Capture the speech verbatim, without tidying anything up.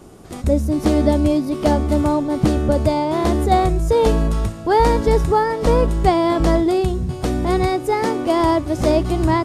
Listen to the music of the moment, people dance and sing. We're just one big family, and it's a God-forsaken right.